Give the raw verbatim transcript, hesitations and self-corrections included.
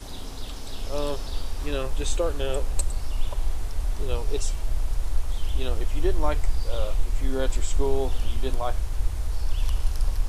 uh, you know, just starting out, you know, it's, you know, if you didn't like, uh, if you were at your school and you didn't like